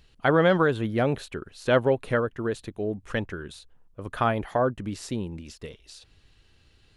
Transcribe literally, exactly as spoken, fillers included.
I remember as a youngster several characteristic old printers of a kind hard to be seen these days.